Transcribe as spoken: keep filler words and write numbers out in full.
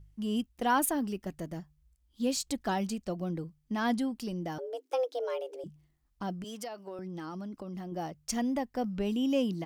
ಗಿ ತ್ರಾಸಾಗ್ಲಿಕತ್ತದ. ಎಷ್ಟ್ ಕಾಳ್ಜಿ ತೊಗೊಂಡು ನಾಜೂಕ್ಲಿಂದ ಬಿತ್ತಣಿಕಿ ಮಾಡಿದ್ವಿ, ಆ ಬೀಜಾಗೊಳ್ ನಾವನ್ಕೊಂಡ್ಹಂಗ ಛಂದಕ್ಕ ಬೆಳೀಲೇ ಇಲ್ಲ.